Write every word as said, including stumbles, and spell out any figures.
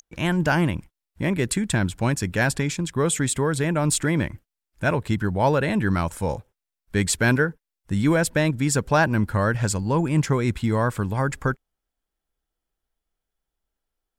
and dining. And get two times points at gas stations, grocery stores, and on streaming. That'll keep your wallet and your mouth full. Big spender? The U S Bank Visa Platinum Card has a low intro A P R for large purchases.